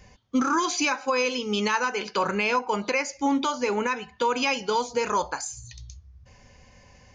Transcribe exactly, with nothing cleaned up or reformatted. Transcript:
Rusia fue eliminada del torneo con tres puntos de una victoria y dos derrotas.